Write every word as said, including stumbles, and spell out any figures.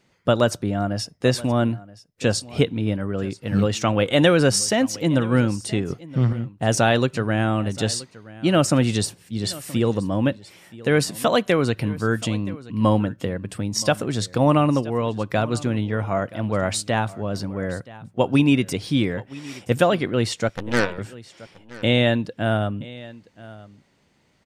But let's be honest, this one honest, just one hit me in a really in a really strong way. And there was a sense in the room too. Mm-hmm. As I looked around and just, you know, sometimes you just you just feel the moment. There was felt like there was a converging moment there between stuff that was just going on in the world, what God was doing in your heart, and where our staff was, and where what we needed to hear. It felt like it really struck a nerve. And um,